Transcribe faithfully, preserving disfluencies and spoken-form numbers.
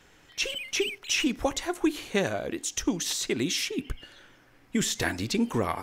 Cheep, cheep, cheep, what have we here? It's two silly sheep. You stand eating grass